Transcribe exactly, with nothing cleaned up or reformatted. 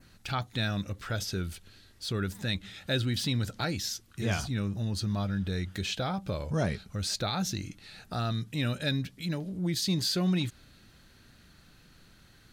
top-down oppressive sort of thing, as we've seen with ICE, is yeah. you know almost a modern day Gestapo, right, or Stasi, um, you know, and you know we've seen so many